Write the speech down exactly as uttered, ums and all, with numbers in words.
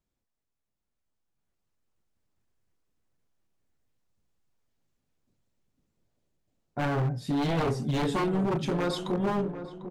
Así es, y eso es mucho más común